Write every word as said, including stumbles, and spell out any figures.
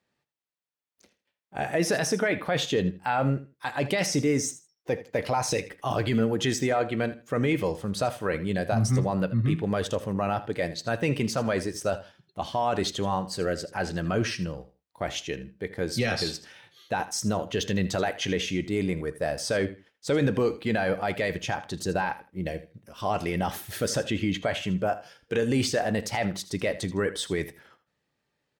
Uh, it's, that's a great question. Um, I, I guess it is the, the classic argument, which is the argument from evil, from suffering. You know, that's mm-hmm. the one that mm-hmm. people most often run up against. And I think in some ways it's the, the hardest to answer as, as an emotional question, because, yes. because that's not just an intellectual issue you're dealing with there. So, so in the book, you know, I gave a chapter to that, you know, hardly enough for such a huge question, but, but at least an attempt to get to grips with